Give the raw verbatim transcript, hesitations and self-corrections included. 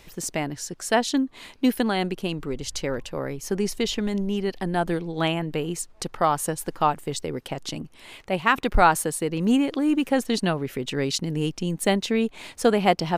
the Spanish succession, Newfoundland became British territory, so these fishermen needed another land base to process the codfish they were catching. They have to process it immediately because there's no refrigeration in the eighteenth century, so they had to have